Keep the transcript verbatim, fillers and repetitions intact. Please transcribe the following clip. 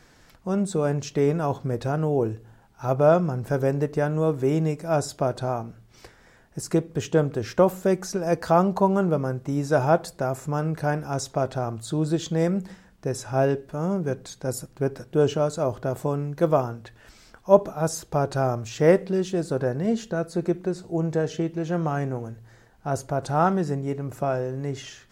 Und so entstehen auch Methanol. Aber man verwendet ja nur wenig Aspartam. Es gibt bestimmte Stoffwechselerkrankungen. Wenn man diese hat, darf man kein Aspartam zu sich nehmen. Deshalb wird das wird durchaus auch davon gewarnt. Ob Aspartam schädlich ist oder nicht, dazu gibt es unterschiedliche Meinungen. Aspartam ist in jedem Fall nicht